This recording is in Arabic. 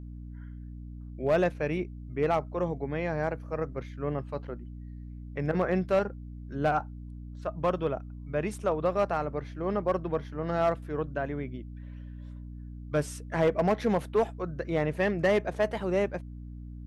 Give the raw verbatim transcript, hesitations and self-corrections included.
ولا فريق بيلعب كرة هجومية هيعرف يخرج برشلونة الفترة دي. انما انتر لا، ص- برضو لا، باريس لو ضغط على برشلونة برضو برشلونة هيعرف يرد عليه ويجيب. بس هيبقى ماتش مفتوح قد... يعني فاهم، ده هيبقى فاتح وده هيبقى